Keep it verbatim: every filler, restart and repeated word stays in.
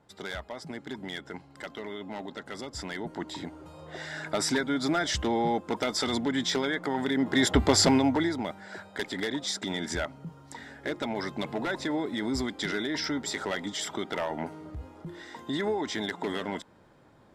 острые опасные предметы, которые могут оказаться на его пути. А следует знать, что пытаться разбудить человека во время приступа сомнамбулизма категорически нельзя. Это может напугать его и вызвать тяжелейшую психологическую травму. Его очень легко вернуть